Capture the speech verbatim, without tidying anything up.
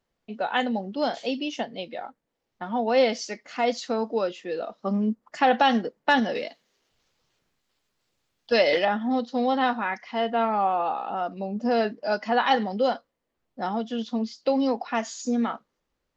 那个埃德蒙顿 A B 省那边儿，然后我也是开车过去的，很开了半个半个月。对，然后从渥太华开到呃蒙特呃开到埃德蒙顿，然后就是从东又跨西嘛。